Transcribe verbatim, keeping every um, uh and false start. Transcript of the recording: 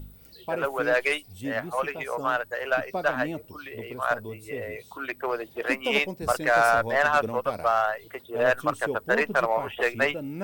la wadaagay xoolihii oo maaragtay ilaa intaha kulli ay maaragtay kulli ka wada jiran yihiin marka meelahaas oo dhan baa ka jiraan marka tarintan waa u sheegnay